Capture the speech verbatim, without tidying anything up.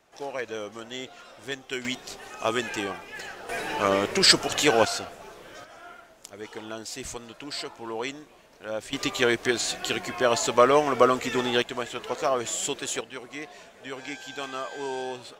Encore est de mener vingt-huit à vingt et un. Euh, touche pour Tyros. Avec un lancer fond de touche pour Laurine. Lafitte qui récupère, qui récupère ce ballon. Le ballon qui donne directement sur le trois quarts. Avec sauter sur Durguet. Durguet qui donne au,